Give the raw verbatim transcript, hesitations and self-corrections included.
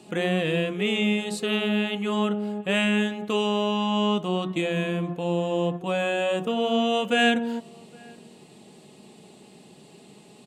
Siempre, mi Señor, en todo tiempo puedo ver